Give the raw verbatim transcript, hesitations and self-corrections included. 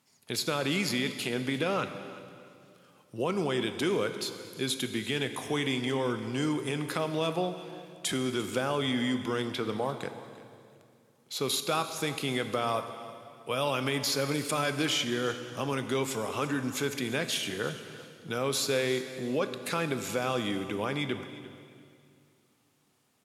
It's not easy, it can be done. One way to do it is to begin equating your new income level to the value you bring to the market. So stop thinking about, well, I made seventy-five this year, I'm going to go for one hundred fifty next year. No, say, what kind of value do I need to